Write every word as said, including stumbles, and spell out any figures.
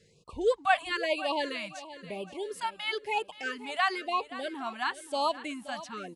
खूब बढ़िया लागि रहल अछि। बेडरूम सँ मेल खैत अलमीरा लेबाक मन हमरा सब दिन सँ छल।